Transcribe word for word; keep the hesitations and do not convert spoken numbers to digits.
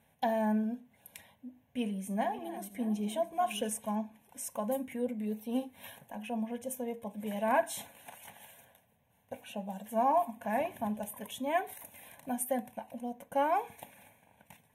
um, bieliznę, minus pięćdziesiąt na wszystko z kodem Pure Beauty, także możecie sobie podbierać. Proszę bardzo, ok, fantastycznie. Następna ulotka.